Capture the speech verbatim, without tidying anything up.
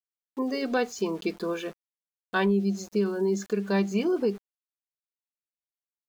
Да и ботинки тоже. Они ведь сделаны из крокодиловой